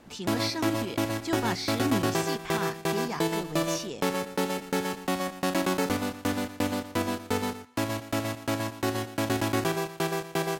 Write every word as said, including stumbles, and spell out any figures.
停了声乐，就把使女细帕给雅各为妾。